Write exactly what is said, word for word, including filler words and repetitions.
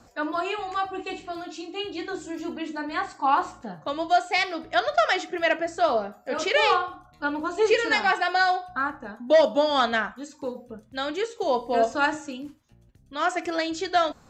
Eu morri uma porque, tipo, eu não tinha entendido, surgiu o bicho das minhas costas. Como você é noob. Eu não tô mais de primeira pessoa. Eu, eu tirei. Tô. Eu não consigo Tira tirar. o negócio da mão. Ah, tá. Bobona. Desculpa. Não desculpa. Eu sou assim. Nossa, que lentidão.